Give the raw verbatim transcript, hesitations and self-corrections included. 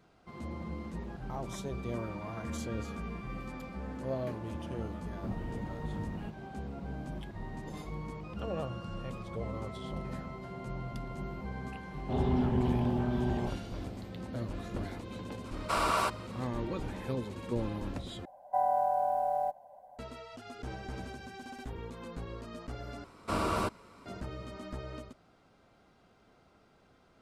I'll sit there and relax, sis. Well, me too, yeah. I don't know what the heck is going on somewhere. Oh, crap. Uh, what the hell is going on?